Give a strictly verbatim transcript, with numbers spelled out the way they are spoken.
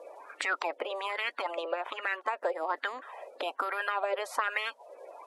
જો કે પ્રીમિયરે તેમની માફી માંગતા કહ્યું હતું કે કોરોના વાયરસ સામે